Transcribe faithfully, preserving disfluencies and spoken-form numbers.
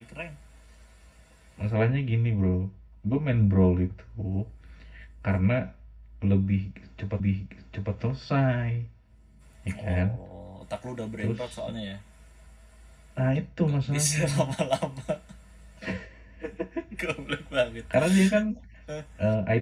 keren. Masalahnya gini bro, gue main Brawl itu karena lebih cepat lebih cepat selesai, ya kan? Oh, otak lu udah brain rot soalnya ya. Nah itu masalahnya. Bisa lama-lama. Goblok banget. Karena dia kan uh,